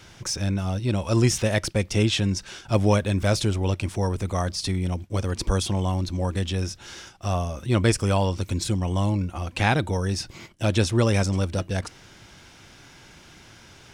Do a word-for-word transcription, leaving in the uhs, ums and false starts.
And, uh, you know, at least the expectations of what investors were looking for with regards to, you know, whether it's personal loans, mortgages, uh, you know, basically all of the consumer loan uh, categories uh, just really hasn't lived up to expectations.